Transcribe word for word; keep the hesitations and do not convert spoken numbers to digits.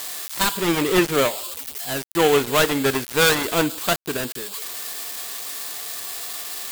happening in Israel, as Joel is writing, that is very unprecedented.